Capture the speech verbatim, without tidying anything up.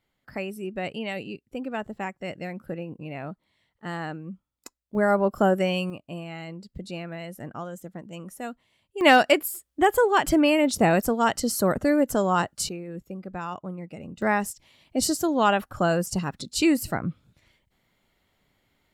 crazy, but, you know, you think about the fact that they're including, you know, um, wearable clothing and pajamas and all those different things. So, you know, it's that's a lot to manage, though. It's a lot to sort through. It's a lot to think about when you're getting dressed. It's just a lot of clothes to have to choose from.